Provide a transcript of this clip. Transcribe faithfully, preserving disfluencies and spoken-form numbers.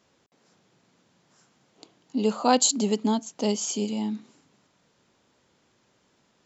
лихач девятнадцатая серия